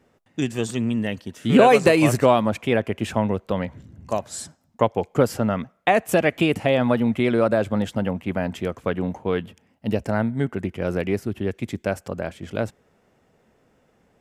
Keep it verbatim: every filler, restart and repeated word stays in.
Üdvözlünk mindenkit. Jaj, de izgalmas, kérek egy kis hangot, Tomi. Kapsz. Kapok, köszönöm. Egyszerre két helyen vagyunk élőadásban, és nagyon kíváncsiak vagyunk, hogy egyáltalán működik-e az egész, úgyhogy egy kicsi tesztadás is lesz.